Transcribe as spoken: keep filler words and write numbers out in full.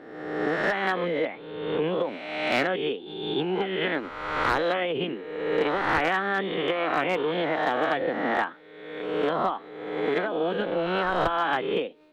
운동, 에너지, 인공지능, 알라의 힘, 다양한 주제에 관해 논의했다고 밝혔습니다. 여서 우리가 모두 동의한 바와 같이